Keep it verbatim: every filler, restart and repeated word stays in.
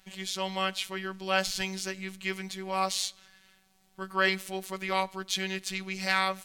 Thank you so much for your blessings that you've given to us. We're grateful for the opportunity we have